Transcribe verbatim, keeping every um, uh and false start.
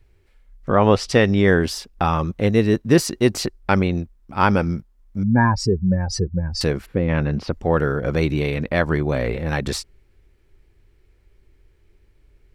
for almost ten years. Um, and it, it this, it's, I mean, I'm a massive, massive, massive fan and supporter of A D A in every way. And I just,